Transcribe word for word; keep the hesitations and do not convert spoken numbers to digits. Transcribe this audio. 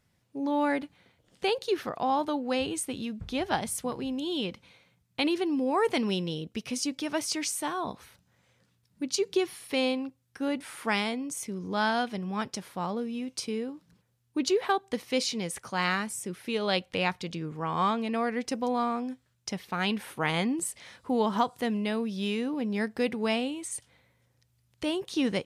Lord, thank you for all the ways that you give us what we need, and even more than we need, because you give us yourself. Would you give Finn good friends who love and want to follow you too? Would you help the fish in his class who feel like they have to do wrong in order to belong, to find friends who will help them know you and your good ways? Thank you that